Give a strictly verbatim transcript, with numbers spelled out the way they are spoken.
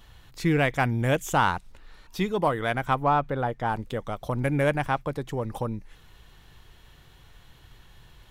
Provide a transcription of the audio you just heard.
ชื่อรายการเนิร์ดศาสตร์ชื่อก็บอกอยู่แล้วนะครับว่าเป็นรายการเกี่ยวกับคนเนิร์ดๆนะครับก็จะชวนคน